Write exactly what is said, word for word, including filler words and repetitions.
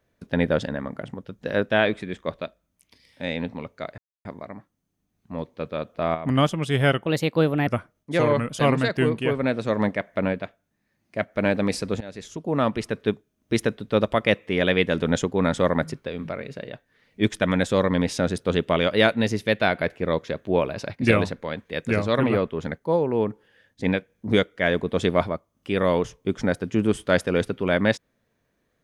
että niitä olisi enemmän kanssa, mutta tämä yksityiskohta ei nyt mullekaan ihan varma. Mutta tota... Ne on semmoisia herkullisia kuivuneita sormen, sormentynkiä. Joo, kuivuneita sormenkäppänöitä, käppänöitä, missä tosiaan siis sukuna on pistetty, pistetty tuota pakettiin ja levitelty ne sukunan sormet sitten ympäriinsä. Ja yksi tämmöinen sormi, missä on siis tosi paljon, ja ne siis vetää kaikki rouksia puoleensa, ehkä se Joo. oli se pointti, että Joo, se sormi kyllä. joutuu sinne kouluun, sinne hyökkää joku tosi vahva kirous, yksi näistä jujutsu-taistelijoista tulee mestaksi,